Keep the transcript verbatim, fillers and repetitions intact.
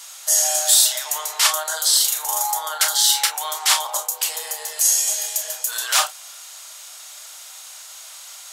See you one more, now see you one more, now see you one more again. But I